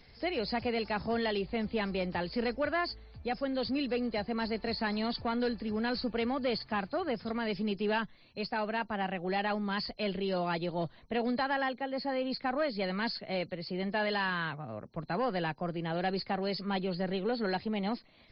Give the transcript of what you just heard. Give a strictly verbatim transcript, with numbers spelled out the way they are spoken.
Serio saque del cajón la licencia ambiental. Si recuerdas, ya fue en dos mil veinte, hace más de tres años, cuando el Tribunal Supremo descartó de forma definitiva esta obra para regular aún más el río Gallego. Preguntada a la alcaldesa de Viscarrués y además eh, presidenta de la, portavoz de la coordinadora Viscarrués Mayos de Riglos, Lola Jiménez,